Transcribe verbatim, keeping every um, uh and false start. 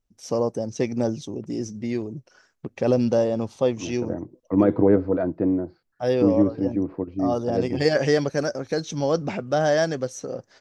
اتصالات يعني سيجنالز ودي اس بي والكلام ده يعني، وفايف جي و... سلام. الميكروويف والانتنس ايوه تو جي اه و3 جي يعني و4 جي اه الحاجات يعني دي. هي هي ما كان- ما كانتش مواد بحبها يعني، بس